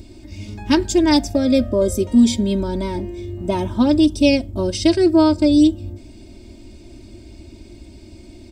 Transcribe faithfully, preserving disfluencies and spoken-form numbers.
همچون اطفال بازیگوش میمانند، در حالی که عاشق واقعی